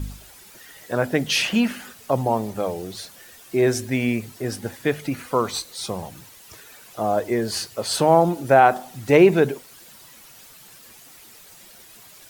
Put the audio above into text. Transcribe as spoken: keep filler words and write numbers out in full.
And I think chief among those is the is the fifty-first Psalm. Uh, is a psalm that David